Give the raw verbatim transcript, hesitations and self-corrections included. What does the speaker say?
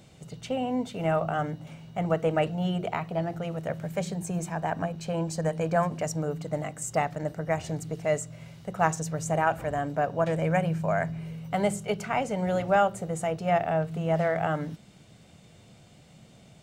to change, you know, um, and what they might need academically with their proficiencies, how that might change so that they don't just move to the next step in the progressions because the classes were set out for them, but what are they ready for? And this, it ties in really well to this idea of the other um,